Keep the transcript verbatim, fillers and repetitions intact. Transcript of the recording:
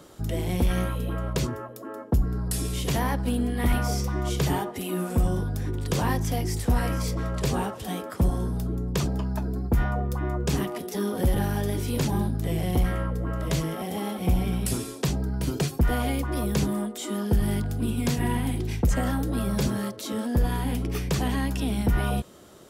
Babe, should I be nice? Should I be rude? Do I text twice? Do I play cool? I could do it all if you want, babe. Baby, won't you let me ride? Tell me what you like. I can't be